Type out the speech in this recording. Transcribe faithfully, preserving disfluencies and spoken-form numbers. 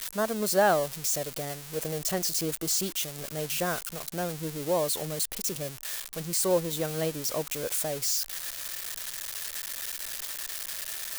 "Mademoiselle," he said again, with an intensity of beseeching that made Jacques, not knowing who he was, almost pity him when he saw his young lady's obdurate face.